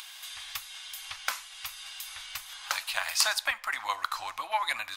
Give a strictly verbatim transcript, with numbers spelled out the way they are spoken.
Okay, so it's been pretty well recorded, but what we're going to do